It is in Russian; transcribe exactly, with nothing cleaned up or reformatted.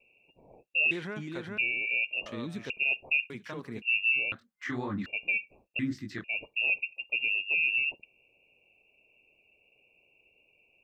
Или же, или же люди, которые конкретно чего они институт.